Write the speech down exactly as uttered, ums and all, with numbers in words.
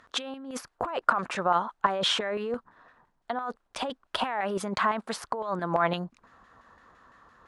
Jamie's quite comfortable, I assure you, and I'll take care he's in time for school in the morning.